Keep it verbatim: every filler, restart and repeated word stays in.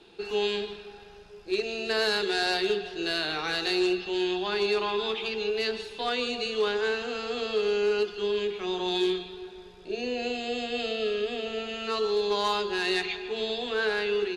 إلا ما يتلى عليكم غير محل الصيد وأنتم حرم إن الله يحكم ما يريد.